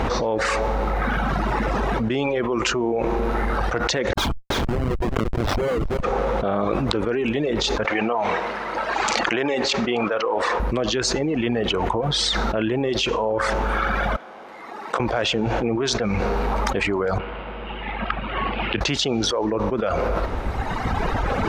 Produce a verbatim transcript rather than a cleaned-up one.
of being able to protect uh, the very lineage that we know. Lineage being that of not just any lineage, of course, a lineage of compassion and wisdom, if you will. The teachings of Lord Buddha.